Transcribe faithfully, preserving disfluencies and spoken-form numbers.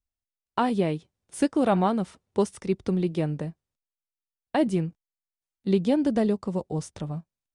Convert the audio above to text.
Ай-яй. Цикл романов «Постскриптум легенды». один. Легенды далекого острова.